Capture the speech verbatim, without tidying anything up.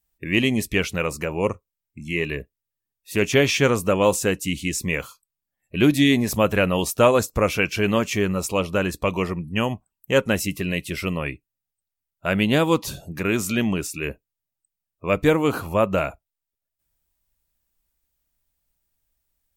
Вели неспешный разговор, ели. Все чаще раздавался тихий смех. Люди, несмотря на усталость прошедшей ночи, наслаждались погожим днем и относительной тишиной. А меня вот грызли мысли. Во-первых, вода.